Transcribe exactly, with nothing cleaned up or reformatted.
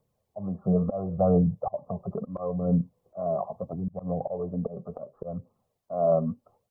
obviously a very, very hot topic at the moment. Uh, hot topic in general, always in data protection. Um,